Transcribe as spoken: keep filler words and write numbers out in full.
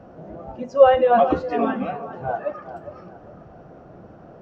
কিছু হয়নি।